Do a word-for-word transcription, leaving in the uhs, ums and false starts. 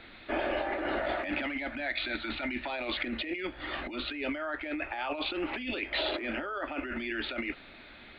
And coming up next, as the semifinals continue, we'll see American Allison Felix in her one hundred meter semifinal.